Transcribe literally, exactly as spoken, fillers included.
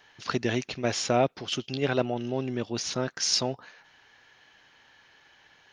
Frédéric Massat pour soutenir l'amendement numéro cinq cent